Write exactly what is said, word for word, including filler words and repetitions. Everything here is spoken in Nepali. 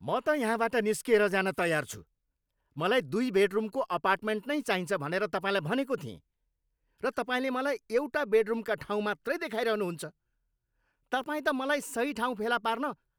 म त यहाँबाट निस्किएर जान तयार छु। मलाई दुई बेडरुमको अपार्टमेन्ट नै चाहिन्छ भनेर तपाईँलाई भनेको थिएँ र तपाईँले मलाई एउटा बेडरुमका ठाउँ मात्रै देखाइरहनुहुन्छ। तपाईँ त मलाई सही ठाउँ फेला पार्न